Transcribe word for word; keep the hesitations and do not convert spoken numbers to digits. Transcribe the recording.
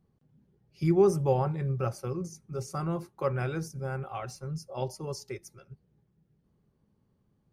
He was born in Brussels, the son of Cornelis van Aarsens, also a statesman.